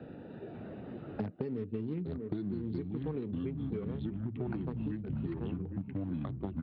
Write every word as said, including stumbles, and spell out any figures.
À peine éveillés, nous écoutons les bruits de dehors, attentifs à tout changement.